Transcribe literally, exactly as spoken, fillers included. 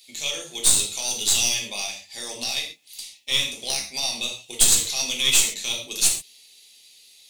Cutter, which is a call designed by Harold Knight, and the Black Mamba, which is a combination cut with a